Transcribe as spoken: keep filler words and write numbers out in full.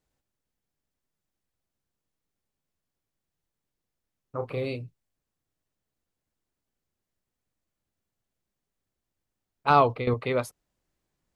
Ok, ah, ok, ok,